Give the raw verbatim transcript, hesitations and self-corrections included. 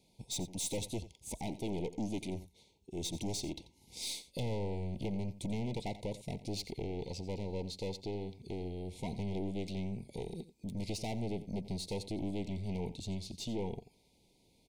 som den største forandring eller udvikling, øh, som du har set? Øh, jamen, du nævner det ret godt faktisk, øh, altså hvad der har været den største øh, forandring eller udvikling. Øh, vi kan starte med, det, med den største udvikling hen over de seneste ti år.